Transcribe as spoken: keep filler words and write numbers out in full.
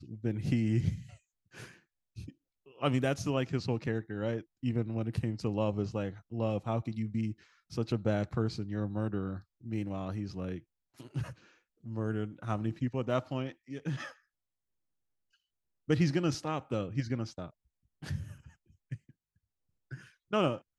then he, he I mean, that's like his whole character, right? Even when it came to love, is like, love, how could you be such a bad person? You're a murderer. Meanwhile, he's like murdered how many people at that point? Yeah. But he's gonna stop though. He's gonna stop. No, no.